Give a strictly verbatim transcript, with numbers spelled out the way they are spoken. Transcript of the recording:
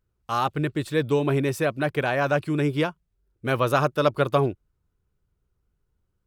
آپ نے پچھلے دو مہینے سے اپنا کرایہ ادا کیوں نہیں کیا؟ میں وضاحت طلب کرتا ہوں۔